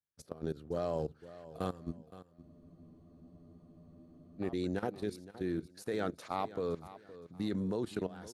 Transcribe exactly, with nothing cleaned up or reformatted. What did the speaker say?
on as well. Um, not just to stay on top of the emotional aspect